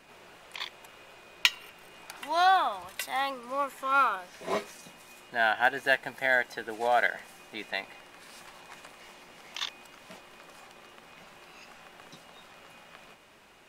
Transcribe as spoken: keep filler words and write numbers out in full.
Whoa, it's adding more fog. Now, how does that compare to the water, do you think?